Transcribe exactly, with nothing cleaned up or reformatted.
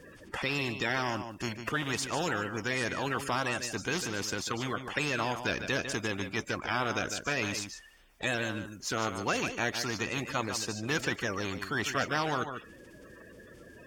paying down the previous owner. They had owner financed the business, and so we were paying off that debt to them to get them out of that space. And so of late, actually, the income has significantly increased. Right now, we're